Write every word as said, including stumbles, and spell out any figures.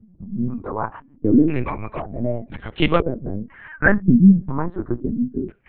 แต่ว่าเดี๋ยวเรื่องหนึ่งออกมาก่อนแน่ๆนะครับคิดว่าแบบนั้นและสิ่งที่ทำให้สุดคือเขียนหนังสือ